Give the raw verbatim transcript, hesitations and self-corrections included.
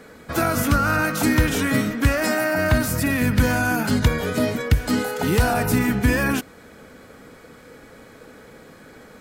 Это значит жить без тебя. Я тебе